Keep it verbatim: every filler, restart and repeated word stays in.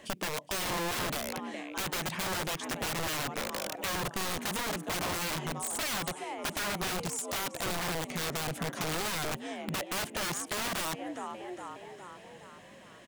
people all wanted uh, by the time I reached the Guatemala border. And the government of Guatemala had said that they were going to stop anyone in the caravan from coming in, but after I started,